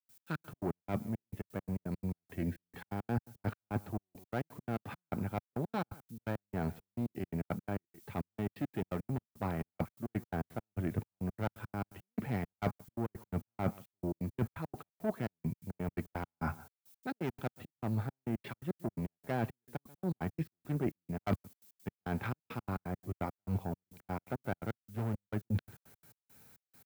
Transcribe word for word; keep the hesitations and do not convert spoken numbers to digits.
ถ้าถูกครับไม่จะเป็นเนี่ยมันถึงสินค้าราคาถูกไร้คุณภาพนะครับเพราะว่าแบรนด์อย่างโซนี่เองนะครับได้ทำให้ชื่อเสียงเหล่านี้หมดไปครับด้วยการสร้างผลิตภัณฑ์ราคาที่แพงครับด้วยคุณภาพสูงเทียบเท่ากับคู่แข่งในอเมริกานั่นเองครับที่ทำให้ชาวญี่ปุ่นเนี่ยกล้าที่จะตั้งเป้าหมายที่สูงขึ้นไปอีกนะครับในการท้าทายอุตสาหกรรมของอเมริกาตั้งแต่รถยนต์ไปจน